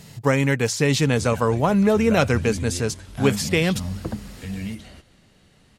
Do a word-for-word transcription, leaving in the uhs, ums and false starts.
Brainerd Decision has over one million other businesses with stamps